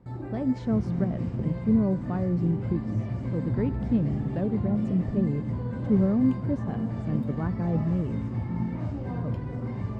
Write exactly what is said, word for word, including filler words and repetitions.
Plagues shall spread, and funeral fires increase, till the great king, without a ransom paid, to her own Crissa sends the black-eyed maid.